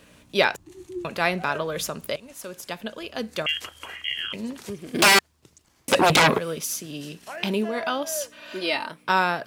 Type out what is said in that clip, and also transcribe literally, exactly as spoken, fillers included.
Yeah, won't die in battle or something. So it's definitely a dark mm-hmm. that we don't really see anywhere else. Yeah. Uh,